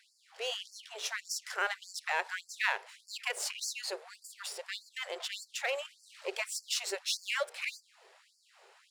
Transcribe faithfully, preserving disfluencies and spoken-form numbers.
B, making sure this economy is back on track. It gets to use of workforce development and job training. It gets to choose of child care.